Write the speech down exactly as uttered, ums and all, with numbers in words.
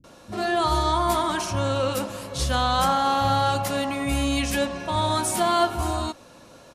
Blanche, chaque nuit je pense à vous.